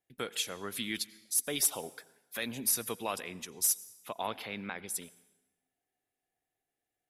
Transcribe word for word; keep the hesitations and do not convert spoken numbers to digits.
Butcher reviewed Space Hulk: Vengeance of the Blood Angels for Arcane magazine.